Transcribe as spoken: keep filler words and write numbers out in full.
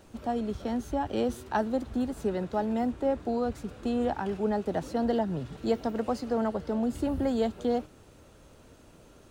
Esta diligencia es advertir si eventualmente pudo existir alguna alteración de las mismas. Y esto a propósito de una cuestión muy simple, y es que